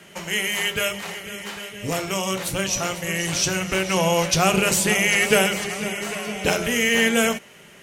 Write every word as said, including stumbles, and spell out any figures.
و لطفش همیشه به نوکر رسیده. دلیل